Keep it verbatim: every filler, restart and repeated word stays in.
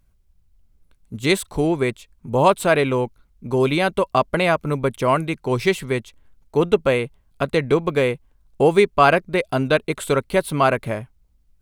ਜਿਸ ਖੂਹ ਵਿੱਚ ਬਹੁਤ ਸਾਰੇ ਲੋਕ ਗੋਲੀਆਂ ਤੋਂ ਆਪਣੇ ਆਪ ਨੂੰ ਬਚਾਉਣ ਦੀ ਕੋਸ਼ਿਸ਼ ਵਿੱਚ ਕੁੱਦ ਪਏ ਅਤੇ ਡੁੱਬ ਗਏ, ਉਹ ਵੀ ਪਾਰਕ ਦੇ ਅੰਦਰ ਇੱਕ ਸੁਰੱਖਿਅਤ ਸਮਾਰਕ ਹੈ।